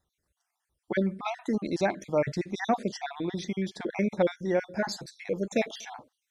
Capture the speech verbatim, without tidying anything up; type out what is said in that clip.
When binding is activated, the alpha channel is used to encode the opacity of a texture.